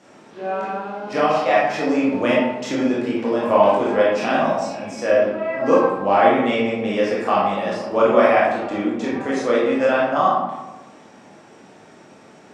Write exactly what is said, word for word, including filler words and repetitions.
Josh actually went to the people involved with Red Channels and said, look, why are you naming me as a communist? What do I have to do to persuade you that I'm not?